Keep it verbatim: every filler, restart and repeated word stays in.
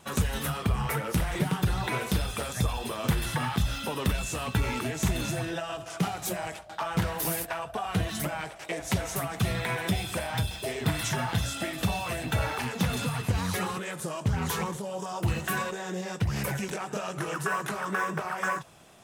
In the longest way I know it's just a song, but it's not for the recipe. This is a love attack. I know when our body's back, it's just like any fat. It retracts before impact, and just like fashion, it's a passion for the wicked and hip. If you got the goods, they'll come and buy it.